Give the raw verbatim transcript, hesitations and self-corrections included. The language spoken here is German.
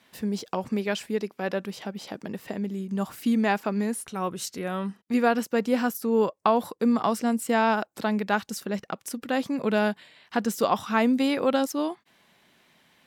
für mich auch mega schwierig, weil dadurch habe ich halt meine Family noch viel mehr vermisst. Glaube ich dir. Wie war das bei dir? Hast du auch im Auslandsjahr dran gedacht, das vielleicht abzubrechen? Oder hattest du auch Heimweh oder so?